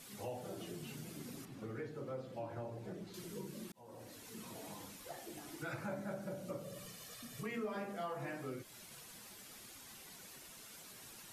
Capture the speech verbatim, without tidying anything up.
half our church. The rest of us are helpers. All right. We like our hamburgers.